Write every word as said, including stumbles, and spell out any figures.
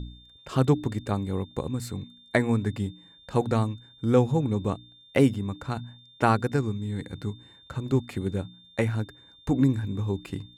ꯊꯥꯗꯣꯛꯄꯒꯤ ꯇꯥꯡ ꯌꯧꯔꯛꯄ ꯑꯃꯁꯨꯡ ꯑꯩꯉꯣꯟꯗꯒꯤ ꯊꯧꯗꯥꯡ ꯂꯧꯍꯧꯅꯕ ꯑꯩꯒꯤ ꯃꯈꯥ ꯇꯥꯒꯗꯕ ꯃꯤꯑꯣꯏ ꯑꯗꯨ ꯈꯪꯗꯣꯛꯈꯤꯕꯗ ꯑꯩꯍꯥꯛ ꯄꯨꯛꯅꯤꯡ ꯍꯟꯕ ꯍꯧꯈꯤ ꯫